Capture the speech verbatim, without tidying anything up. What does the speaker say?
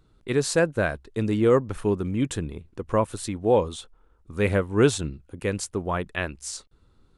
It is said that, in the year before the mutiny, the prophecy was, "They have risen against the white ants."